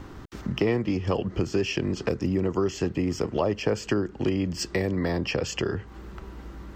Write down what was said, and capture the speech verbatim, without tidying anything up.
Gandy held positions at the universities of Leicester, Leeds and Manchester.